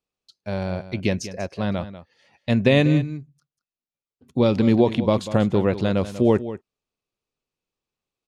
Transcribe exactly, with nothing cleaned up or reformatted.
uh, against Atlanta. And then, well, the Milwaukee Bucks triumphed over Atlanta four